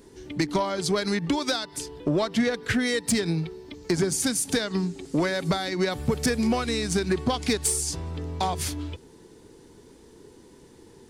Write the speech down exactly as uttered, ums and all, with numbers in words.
Because when we do that, what we are creating is a system whereby we are putting monies in the pockets of